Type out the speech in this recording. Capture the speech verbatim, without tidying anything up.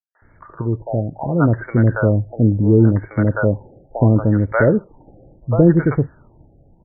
wkrótce, ale na trzy mecze N B A, na trzy mecze San Antonio Spurs. Będzie to się